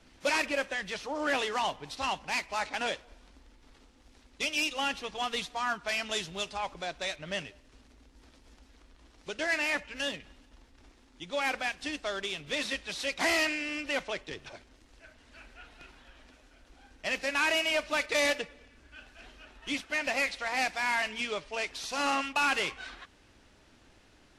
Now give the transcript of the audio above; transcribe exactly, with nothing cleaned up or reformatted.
But I'd get up there and just really romp and stomp and act like I knew it. Then you eat lunch with one of these farm families, and we'll talk about that in a minute. But during the afternoon, you go out about two thirty and visit the sick and the afflicted. And if they're not any afflicted, you spend an extra half hour and you afflict somebody.